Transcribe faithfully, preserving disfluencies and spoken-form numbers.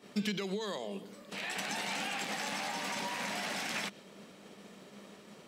to the world.